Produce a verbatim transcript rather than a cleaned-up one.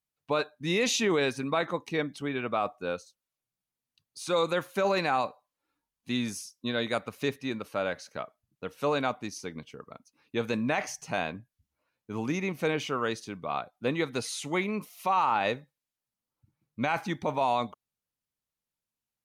But the issue is, and Michael Kim tweeted about this, so they're filling out these, you know, you got the fifty in the FedEx Cup. They're filling out these signature events. You have the next ten, the leading finisher race to Dubai. Then you have the swing five, Matthew Pavon.